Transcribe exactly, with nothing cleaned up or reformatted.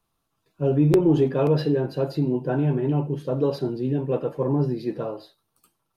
El vídeo musical va ser llançat simultàniament al costat del senzill en plataformes digitals.